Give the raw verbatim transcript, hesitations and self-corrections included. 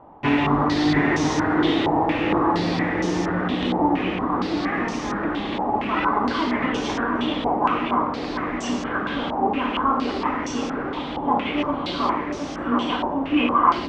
请乘客不要超越缆线。下车的时候，请小心月台。